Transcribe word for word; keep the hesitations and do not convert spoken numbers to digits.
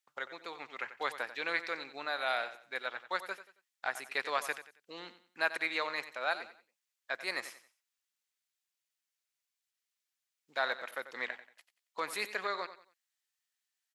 preguntas con sus respuestas. Yo no he visto ninguna de las, de las respuestas, así que esto va a ser un, una trivia honesta. Dale, ¿la tienes? Dale, perfecto, mira. Consiste el juego